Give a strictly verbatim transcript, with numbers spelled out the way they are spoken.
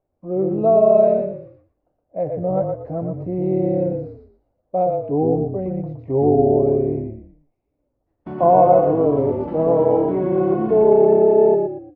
through life as night come tears, but dawn brings joy. I will tell you more.